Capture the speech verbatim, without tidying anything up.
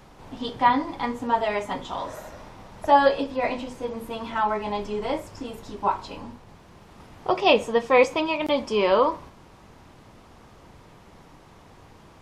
heat gun, and some other essentials. So if you're interested in seeing how we're going to do this, please keep watching. Okay, so the first thing you're going to do